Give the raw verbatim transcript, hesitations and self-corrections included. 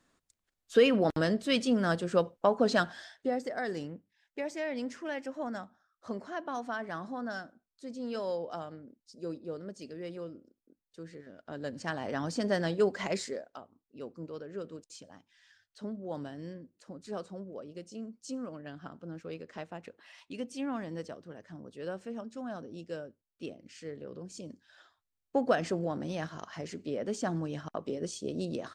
所以我们最近呢，就说包括像 B R C 二零 B R C 二零出来之后呢，很快爆发，然后呢，最近又嗯有有那么几个月又就是呃冷下来，然后现在呢又开始呃有更多的热度起来。从我们从至少从我一个金金融人哈，不能说一个开发者，一个金融人的角度来看，我觉得非常重要的一个点是流动性。不管是我们也好，还是别的项目也好，别的协议也好，